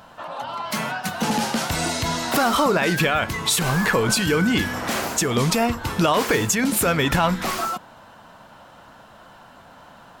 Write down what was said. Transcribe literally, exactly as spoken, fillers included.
饭后来一瓶儿，爽口去油腻。九龙斋老北京酸梅汤。